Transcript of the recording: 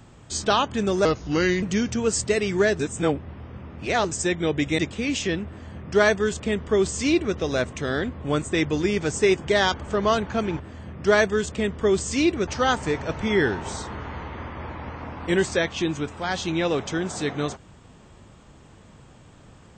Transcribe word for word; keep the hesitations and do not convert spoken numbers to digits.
stopped in the left lane due to a steady red signal. Yeah, the signal began indication. Drivers can proceed with the left turn once they believe a safe gap from oncoming. Drivers can proceed with traffic appears. Intersections with flashing yellow turn signals